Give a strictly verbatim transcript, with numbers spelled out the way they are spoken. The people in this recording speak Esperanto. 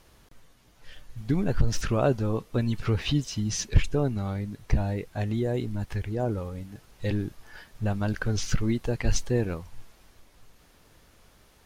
Dum la konstruado oni profitis ŝtonojn kaj aliajn materialojn el la malkonstruita kastelo.